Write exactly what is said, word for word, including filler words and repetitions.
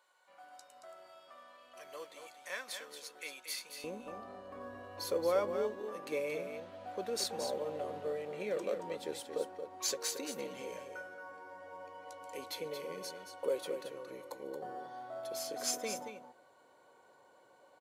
I know the answer is eighteen. So I will again put a smaller number in here. Let me just put sixteen in here. eighteen is greater than or equal to sixteen.